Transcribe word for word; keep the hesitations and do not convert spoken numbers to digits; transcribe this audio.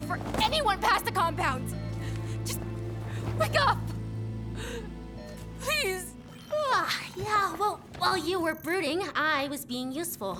for anyone past the compound. Just wake up! Please! Ah, yeah, well, while you were brooding, I was being useful.